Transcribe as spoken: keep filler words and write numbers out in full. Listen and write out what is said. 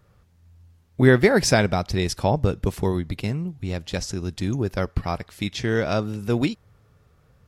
We are very excited about today's call, but before we begin, we have Jessie Ledoux with our product feature of the week.